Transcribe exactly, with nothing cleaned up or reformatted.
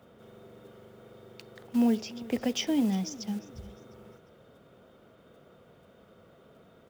мультики пикачу и настя